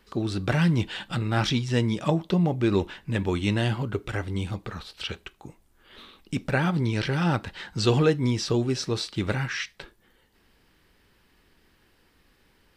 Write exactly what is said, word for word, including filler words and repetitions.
zbraň a nařízení automobilu nebo jiného dopravního prostředku. I právní řád zohlední souvislosti vražd.